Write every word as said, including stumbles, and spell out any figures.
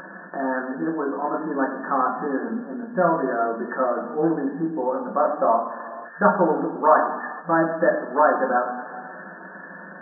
And it was honestly like a cartoon in the Stelvio, because all these people at the bus stop shuffled right, sidestepped right about